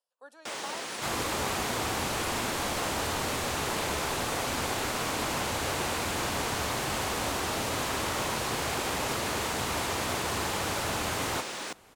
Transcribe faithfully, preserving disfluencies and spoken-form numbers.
We're doing a